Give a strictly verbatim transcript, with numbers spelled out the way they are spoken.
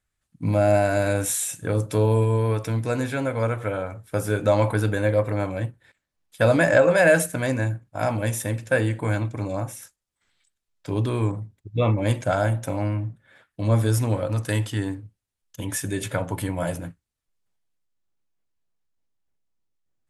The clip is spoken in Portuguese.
Mas eu tô, tô me planejando agora pra fazer, dar uma coisa bem legal pra minha mãe. Que ela, me- ela merece também, né? Ah, a mãe sempre tá aí correndo por nós. Tudo, tudo a mãe tá. Então, uma vez no ano tem que, tem que se dedicar um pouquinho mais, né?